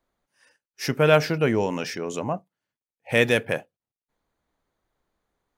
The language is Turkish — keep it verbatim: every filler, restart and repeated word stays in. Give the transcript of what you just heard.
Şüpheler şurada yoğunlaşıyor o zaman. H D P.